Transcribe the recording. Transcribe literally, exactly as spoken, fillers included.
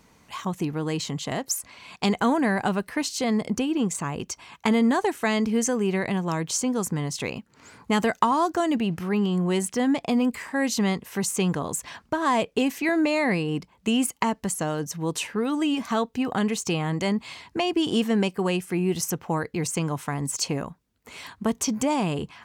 healthy relationships, an owner of a Christian dating site, and another friend who's a leader in a large singles ministry. Now, they're all going to be bringing wisdom and encouragement for singles. But if you're married, these episodes will truly help you understand and maybe even make a way for you to support your single friends too. But today,